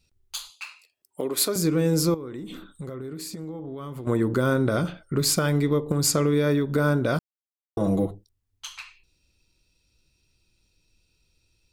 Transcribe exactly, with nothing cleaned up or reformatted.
Olusozi lw'Enzooli nga lwe lusinga obuwanvu mu Uganda lusangibwa ku nsalo ya Uganda Congo.